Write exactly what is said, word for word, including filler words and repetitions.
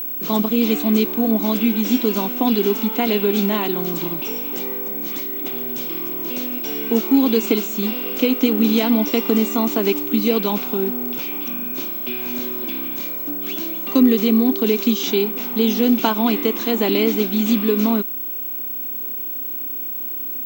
Cambridge et son époux ont rendu visite aux enfants de l'hôpital Evelina à Londres. Au cours de celle-ci, Kate et William ont fait connaissance avec plusieurs d'entre eux. Comme le démontrent les clichés, les jeunes parents étaient très à l'aise et visiblement heureux.